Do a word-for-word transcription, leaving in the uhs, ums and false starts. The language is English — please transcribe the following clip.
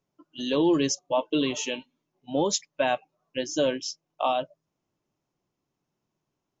Low-risk population, most P A P results are